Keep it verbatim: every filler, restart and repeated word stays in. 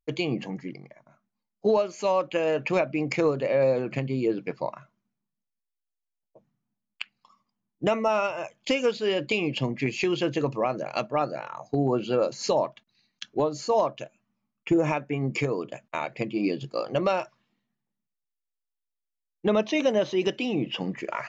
个定语从句里面啊 ，Who was thought to have been killed twenty years before 啊。那么这个是定语从句，修饰这个 brother a brother 啊 ，who was thought was thought to have been killed 啊 twenty years ago。那么，那么这个呢是一个定语从句啊。